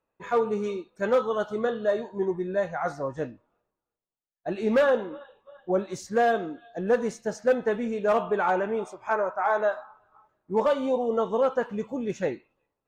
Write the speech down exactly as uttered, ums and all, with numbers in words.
حوله كنظرة من لا يؤمن بالله عز وجل. الإيمان والإسلام الذي استسلمت به لرب العالمين سبحانه وتعالى يغير نظرتك لكل شيء.